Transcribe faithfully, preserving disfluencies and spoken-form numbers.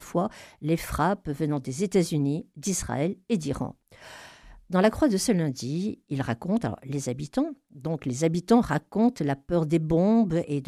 fois les frappes venant des États-Unis, d'Israël et d'Iran. Dans la Croix de ce lundi, il raconte, alors les habitants, donc les habitants racontent la peur des bombes et